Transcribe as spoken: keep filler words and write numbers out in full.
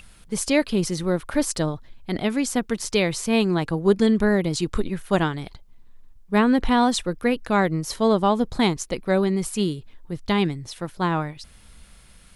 The staircases were of crystal, and every separate stair sang like a woodland bird as you put your foot on it. Round the palace were great gardens full of all the plants that grow in the sea, with diamonds for flowers.